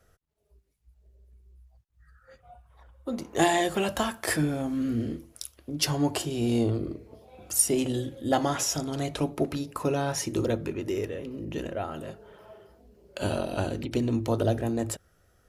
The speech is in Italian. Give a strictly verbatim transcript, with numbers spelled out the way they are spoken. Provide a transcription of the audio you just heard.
Oddi- eh, con l'attack, mm, diciamo che se il- la massa non è troppo piccola si dovrebbe vedere in generale. Eh, dipende un po' dalla grandezza.